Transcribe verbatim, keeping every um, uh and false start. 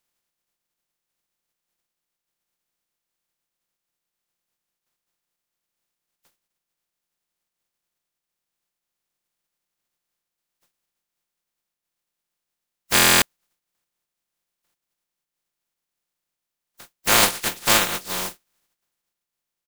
Ja, auf jeden Fall. Also